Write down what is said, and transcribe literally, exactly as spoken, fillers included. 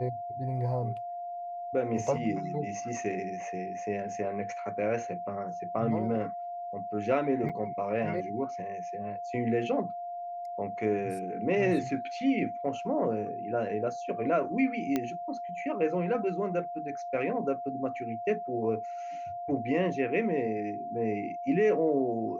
Bellingham. Ben, C'est pas le Messi, euh, même. Messi c'est c'est- c'est un, c'est un extraterrestre, c'est pas, un- c'est pas un Non, humain. On ne peut jamais le comparer à un mais joueur, c'est c'est un- c'est une légende. Donc, euh, bien mais ce sûr. petit, franchement, euh, il a, il assure. Il a, oui, oui, et je pense que tu as raison. Il a besoin d'un peu d'expérience, d'un peu de maturité pour, euh, pour bien gérer, mais, mais il est au,